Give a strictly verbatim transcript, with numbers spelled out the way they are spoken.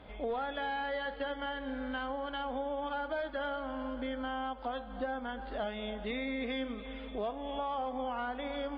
ولا يتمنونه أبدا بما قدمت أيديهم والله عليم